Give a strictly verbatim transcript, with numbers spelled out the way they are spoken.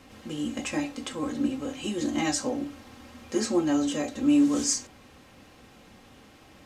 be attracted towards me, but he was an asshole. This one that was attracted to me was